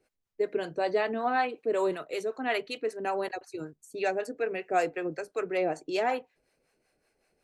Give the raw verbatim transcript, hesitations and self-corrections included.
De pronto allá no hay, pero bueno, eso con arequipe es una buena opción. Si vas al supermercado y preguntas por brevas y hay,